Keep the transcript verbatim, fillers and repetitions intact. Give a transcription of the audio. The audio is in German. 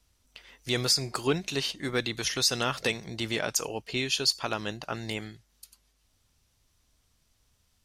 Wir müssen gründlich über die Beschlüsse nachdenken, die wir als Europäisches Parlament annehmen.